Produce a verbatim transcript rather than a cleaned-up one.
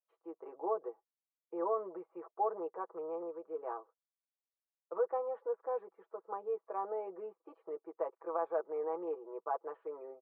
почти три года, и он до сих пор никак меня не выделял. Вы, конечно, скажете, что с моей стороны эгоистично питать кровожадные намерения по отношению